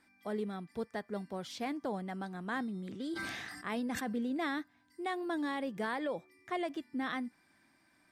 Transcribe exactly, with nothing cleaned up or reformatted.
o limampu't tatlong porsyento ng mga mamimili ay nakabili na ng mga regalo kalagitnaan